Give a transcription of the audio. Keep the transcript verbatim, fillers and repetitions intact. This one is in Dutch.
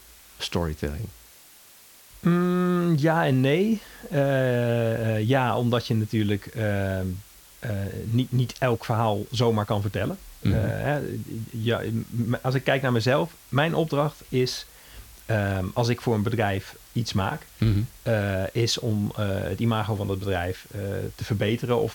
storytelling? Mm, ja en nee. Uh, uh, ja, omdat je natuurlijk uh, uh, niet, niet elk verhaal zomaar kan vertellen. Mm-hmm. Uh, ja, als ik kijk naar mezelf, mijn opdracht is, um, als ik voor een bedrijf iets maak, mm-hmm. uh, is om uh, het imago van het bedrijf uh, te verbeteren of